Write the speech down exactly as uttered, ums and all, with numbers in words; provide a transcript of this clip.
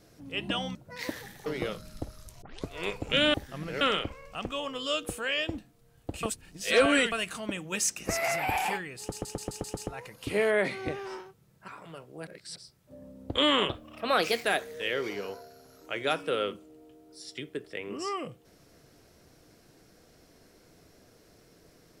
It don't. Here we go. I'm gonna. I'm going to look, friend. Sorry, why they call me Whiskus? Because I'm curious, like a curious. How am I Whiskus? Mm. Come on, get that. There we go. I got the stupid things. Mm.